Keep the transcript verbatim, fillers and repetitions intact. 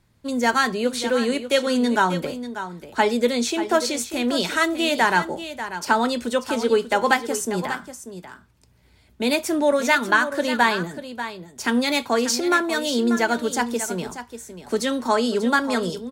민자가 뉴욕시로 유입되고 있는 가운데 관리들은 쉼터 시스템이 한계에 달하고 자원이 부족해지고 있다고 밝혔습니다. 맨해튼 보로장 마크 리바이는 작년에 거의 십만 명의 이민자가 도착했으며 그중 거의 육만 명이